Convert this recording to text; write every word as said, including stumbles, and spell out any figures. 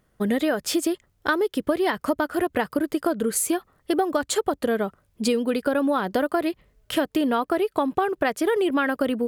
ମନରେ ଅଛି ଯେ ଆମେ କିପରି ଆଖପାଖର ପ୍ରାକୃତିକ ଦୃଶ୍ୟ ଏବଂ ଗଛପତ୍ରର, ଯେଉଁଗୁଡ଼ିକର ମୁଁ ଆଦର କରେ, କ୍ଷତି ନକରି କମ୍ପାଉଣ୍ଡ ପ୍ରାଚୀର ନିର୍ମାଣ କରିବୁ।